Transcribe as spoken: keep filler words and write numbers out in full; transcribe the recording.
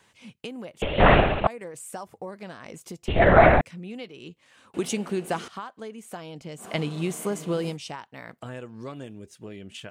in which writers self-organized to terrorize the community, which includes a hot lady scientist and a useless William Shatner. I had a run-in with William Shatner.